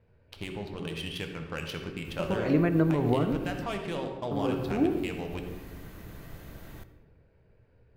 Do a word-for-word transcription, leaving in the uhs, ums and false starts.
Cable's relationship and friendship with each other. For element number I, one. But that's how I feel a lot of time with Cable. When